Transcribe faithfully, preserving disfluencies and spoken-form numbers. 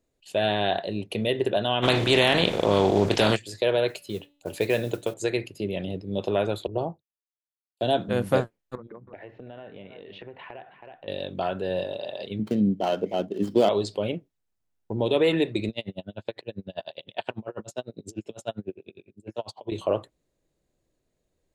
فالكميات بتبقى نوعا ما كبيره يعني، وبتبقى مش بتذاكرها بقالك كتير، فالفكره ان انت بتقعد تذاكر كتير يعني، هي دي النقطه اللي عايز اوصل لها. فانا آه، ب- فاهم. بحس ان انا يعني شبه اتحرق حرق آه، بعد آه، يمكن بعد بعد اسبوع او اسبوعين، والموضوع بيقلب بجنان يعني. انا فاكر ان يعني اخر مره مثلا نزلت مثلا نزلت مع اصحابي، خرجت